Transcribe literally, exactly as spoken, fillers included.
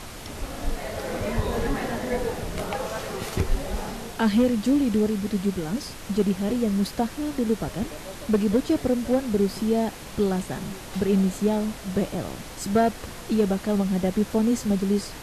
Akhir Juli dua ribu tujuh belas jadi hari yang mustahil dilupakan bagi bocah perempuan berusia belasan berinisial B L, sebab ia bakal menghadapi vonis majelis